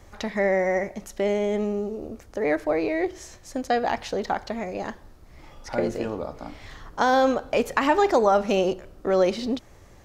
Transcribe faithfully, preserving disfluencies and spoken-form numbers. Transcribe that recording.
To her, it's been three or four years since I've actually talked to her. Yeah, it's crazy. How do you feel about that? Um, it's I have like a love-hate relationship.